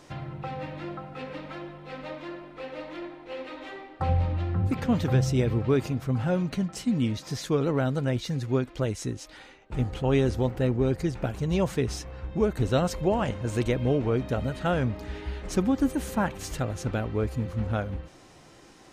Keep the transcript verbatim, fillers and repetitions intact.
The controversy over working from home continues to swirl around the nation's workplaces. Employers want their workers back in the office. Workers ask why, as they get more work done at home. So what do the facts tell us about working from home?